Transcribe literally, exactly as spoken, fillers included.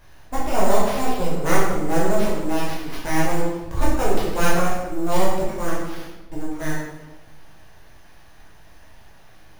Look at our website, we have lots of numbers and matching patterns. Put them together, know the difference in the practice.